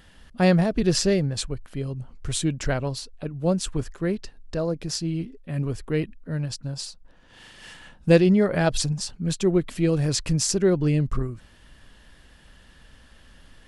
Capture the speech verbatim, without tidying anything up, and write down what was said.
"I am happy to say, Miss Wickfield," pursued Traddles, at once with great delicacy and with great earnestness, "that in your absence Mister Wickfield has considerably improved.